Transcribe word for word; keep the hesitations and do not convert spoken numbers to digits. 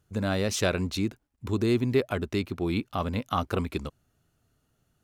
ക്രുദ്ധനായ ശരൺജീത് ഭുദേവിന്റെ അടുത്തേക്ക് പോയി അവനെ ആക്രമിക്കുന്നു.